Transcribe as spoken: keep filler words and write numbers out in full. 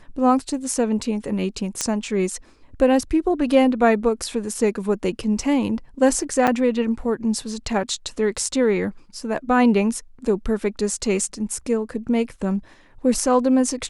belongs to the seventeenth and eighteenth centuries, but as people began to buy books for the sake of what they contained, less exaggerated importance was attached to their exterior, so that bindings, though perfect as taste and skill could make them, were seldom as extravagant